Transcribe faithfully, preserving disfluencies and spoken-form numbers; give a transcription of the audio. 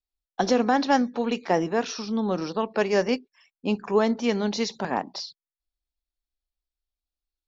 Els germans van publicar diversos números del periòdic, incloent-hi anuncis pagats.